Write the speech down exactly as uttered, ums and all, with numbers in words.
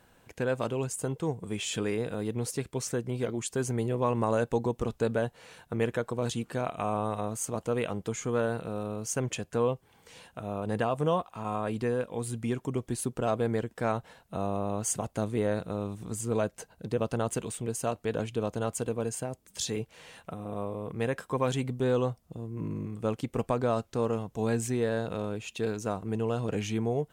které v adolescentu vyšly. Jednu z těch posledních, jak už jste zmiňoval, Malé pogo pro tebe, Mirka Kovaříka a Svatavy Antošové, jsem četl nedávno a jde o sbírku dopisu právě Mirka Svatavě z let devatenáct set osmdesát pět až devatenáct set devadesát tři. Mirek Kovařík byl velký propagátor poezie ještě za minulého režimu